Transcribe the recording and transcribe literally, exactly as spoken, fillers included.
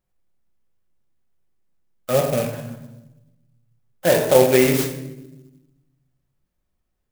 Aham. É, talvez.